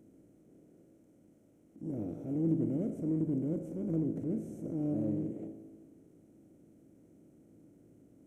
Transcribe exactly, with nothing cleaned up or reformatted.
Ja, hallo liebe Nerds, hallo liebe Nerdsrin, hallo Chris. Ähm,